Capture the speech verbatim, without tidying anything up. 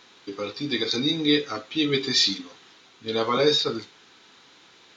Le partite casalinghe a Pieve Tesino, nella palestra del